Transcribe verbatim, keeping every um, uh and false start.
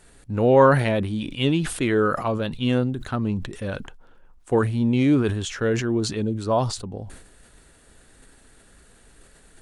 nor had he any fear of an end coming to it, for he knew that his treasure was inexhaustible.